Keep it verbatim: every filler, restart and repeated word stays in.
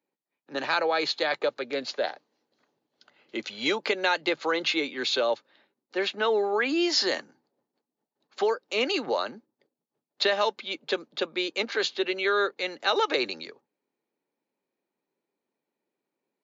And then how do I stack up against that? If you cannot differentiate yourself, there's no reason for anyone to help you, to, to be interested in your in elevating you.